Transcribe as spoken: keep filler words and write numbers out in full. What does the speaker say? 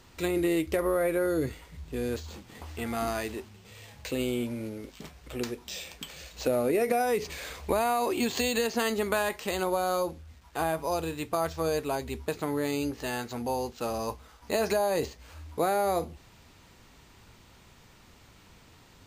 Clean the carburetor just in my clean fluid. So yeah guys, well, you see this engine back in a while. I've ordered the parts for it, like the piston rings and some bolts. So yes guys, well,